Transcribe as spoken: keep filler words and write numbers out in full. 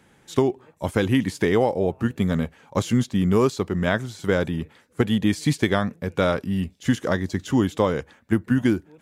stå og falde helt i staver over bygningerne, og synes, de er noget så bemærkelsesværdige, fordi det er sidste gang, at der i tysk arkitekturhistorie blev bygget